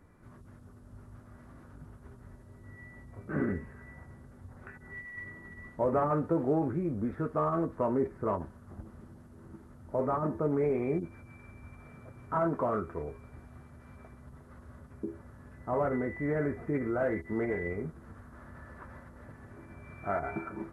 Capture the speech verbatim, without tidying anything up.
Odanta Gobhi Visutan Pramishram. Odanta means uncontrolled. Our materialistic life may uh,